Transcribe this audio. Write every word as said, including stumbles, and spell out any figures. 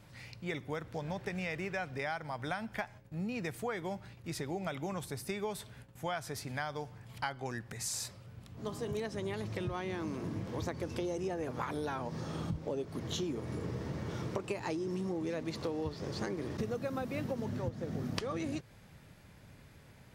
y el cuerpo no tenía heridas de arma blanca ni de fuego y según algunos testigos fue asesinado a golpes. No se mira señales que lo hayan, o sea, que, que haya herida de bala o, o de cuchillo, porque ahí mismo hubieras visto vos de sangre, sino que más bien como que se golpeó, viejito.